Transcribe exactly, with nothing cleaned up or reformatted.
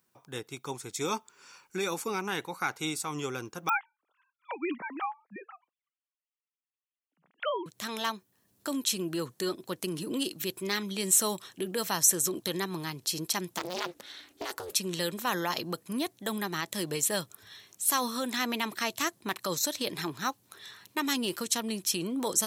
để thi công sửa chữa. Liệu phương án này có khả thi sau nhiều lần thất bại? Thăng Long, công trình biểu tượng của tình hữu nghị Việt Nam Liên Xô được đưa vào sử dụng từ năm một nghìn chín trăm tám mươi lăm, là công trình lớn và loại bậc nhất Đông Nam Á thời bấy giờ. Sau hơn hai mươi năm khai thác, mặt cầu xuất hiện hỏng hóc. Năm hai nghìn không trăm lẻ chín, Bộ Giao